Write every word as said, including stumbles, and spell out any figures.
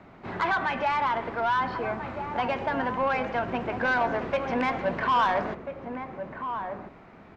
I help my dad out at the garage here, but I guess some of the boys don't think that girls are fit to mess with cars. Fit to mess with cars.